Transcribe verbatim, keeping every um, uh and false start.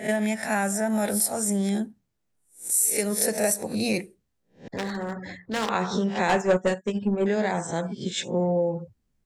na minha casa, morando sozinha, se eu, se eu tivesse pouco dinheiro. Aham. Não, aqui em casa eu até tenho que melhorar, sabe? Que, tipo,